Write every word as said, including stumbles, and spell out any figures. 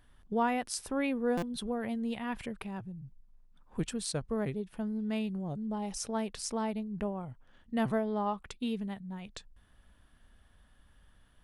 Wyatt's three rooms were in the after cabin, which was separated from the main one by a slight sliding door, never locked even at night.